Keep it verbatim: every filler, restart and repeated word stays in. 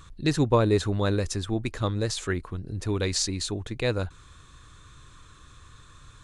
Little by little my letters will become less frequent until they cease altogether.